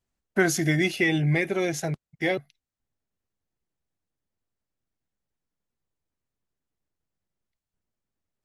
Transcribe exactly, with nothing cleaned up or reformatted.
Pero si te dije el metro de Santiago,